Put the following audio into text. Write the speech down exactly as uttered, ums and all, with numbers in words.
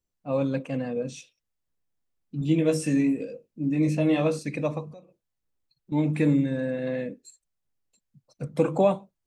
اقول لك انا يا باشا. اديني بس اديني ثانية بس كده افكر. ممكن آه، التركوة.